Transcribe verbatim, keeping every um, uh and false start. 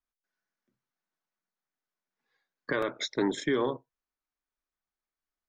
Cada abstenció